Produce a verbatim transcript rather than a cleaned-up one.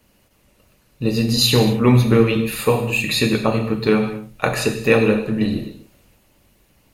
Les éditions Bloomsbury, fortes du succès de Harry Potter, acceptèrent de la publier.